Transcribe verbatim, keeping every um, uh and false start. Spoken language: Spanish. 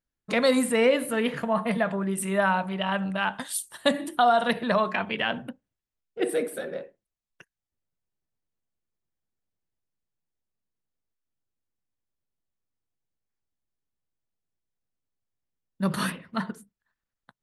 ¿Qué me dice eso? Y es como es la publicidad, Miranda. Estaba re loca, Miranda. Es excelente. No puedo más.